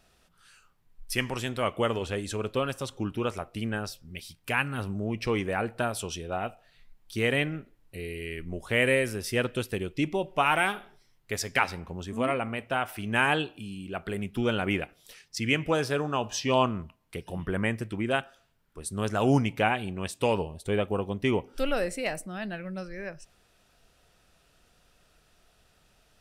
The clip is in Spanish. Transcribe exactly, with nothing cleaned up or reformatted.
cien por ciento de acuerdo, o sea, y sobre todo en estas culturas latinas, mexicanas mucho y de alta sociedad, quieren eh, mujeres de cierto estereotipo para que se casen, como si fuera la meta final y la plenitud en la vida. Si bien puede ser una opción que complemente tu vida, pues no es la única y no es todo. Estoy de acuerdo contigo. Tú lo decías, ¿no? En algunos videos.